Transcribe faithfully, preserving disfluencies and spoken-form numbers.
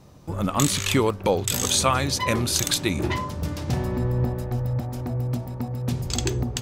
An unsecured bolt of size M sixteen.